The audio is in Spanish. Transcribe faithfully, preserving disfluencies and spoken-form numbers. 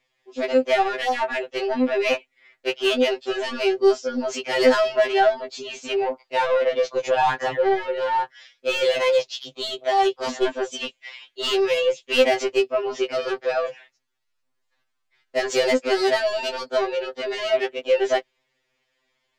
Diferente ahora, ahora tengo un bebé pequeño, entonces mis gustos musicales han variado muchísimo. Y ahora yo escucho la Vaca Lola, eh, la Araña Chiquitita y cosas así. Y me inspira ese tipo de música, es lo peor. Canciones que duran un minuto, un minuto y medio repitiendo esa